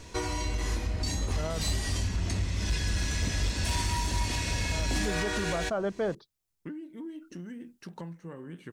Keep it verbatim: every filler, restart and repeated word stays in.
Tu désires que le Barça allait perdre. Oui, oui, oui, tout comme toi, oui. Je